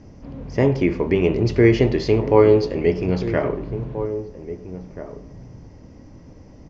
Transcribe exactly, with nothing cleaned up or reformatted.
Thank you for being an inspiration to Singaporeans and making us proud.